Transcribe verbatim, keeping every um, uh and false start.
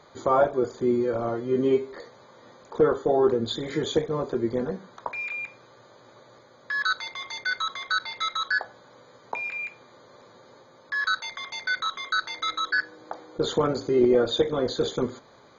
Five with the uh, unique clear forward and seizure signal at the beginning. This one's the uh, signaling system